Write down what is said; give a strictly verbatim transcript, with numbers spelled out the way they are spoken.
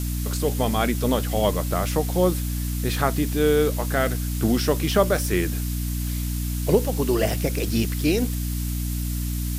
szokva már itt a nagy hallgatásokhoz, és hát itt ö, akár túl sok is a beszéd. A lopakodó lelkek egyébként